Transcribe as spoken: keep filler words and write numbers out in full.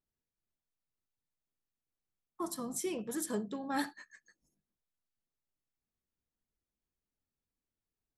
哦，重庆不是成都吗？